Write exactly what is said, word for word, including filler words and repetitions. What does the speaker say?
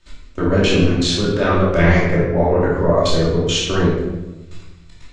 The regiment slid down the bank and wallowed across their little stream.